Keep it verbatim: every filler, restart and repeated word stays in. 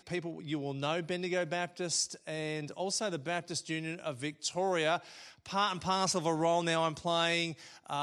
people you will know, Bendigo Baptist and also the Baptist Union of Victoria. Part and parcel of a role now I'm playing uh,